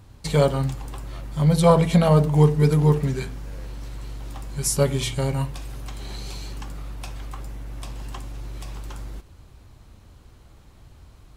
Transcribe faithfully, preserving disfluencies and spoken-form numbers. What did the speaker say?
کردن همه جا، حالی که نباید گرگ بده گرگ میده. استاکش کردم.